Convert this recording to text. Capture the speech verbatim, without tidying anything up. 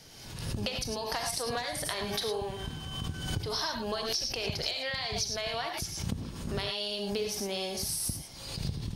get more customers and to to have more chicken, to enlarge my what? My business.